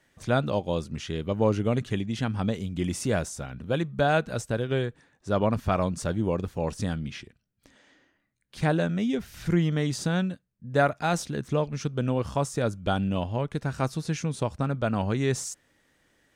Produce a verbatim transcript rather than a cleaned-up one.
اسکاتلند آغاز میشه و واژگان کلیدیش هم همه انگلیسی هستن، ولی بعد از طریق زبان فرانسوی وارد فارسی هم میشه. کلمه فریمیسن در اصل اطلاق میشد به نوع خاصی از بناها که تخصصشون ساختن بناهای